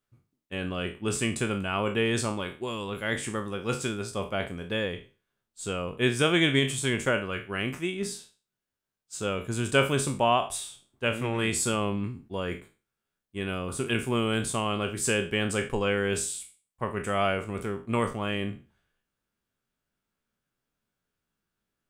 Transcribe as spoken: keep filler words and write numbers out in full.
And like listening to them nowadays, I'm like, whoa, like I actually remember like listening to this stuff back in the day. So it's definitely gonna be interesting to try to like rank these. So because there's definitely some bops, definitely some like, you know, some influence on, like we said, bands like Polaris, Parkway Drive, North North Lane.